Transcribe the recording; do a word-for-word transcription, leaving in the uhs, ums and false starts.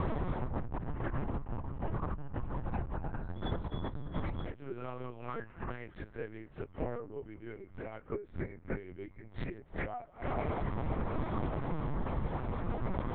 That each apart will be doing exactly the same thing, making shit shot.